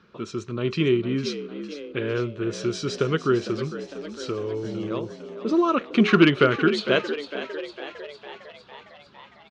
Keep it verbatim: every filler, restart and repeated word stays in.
This is the nineteen eighties, and this is systemic racism. So there's a lot of contributing factors. That's